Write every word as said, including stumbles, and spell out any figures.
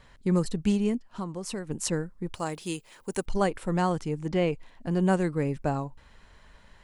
"Your most obedient, humble servant, sir," replied he, with the polite formality of the day, and another grave bow.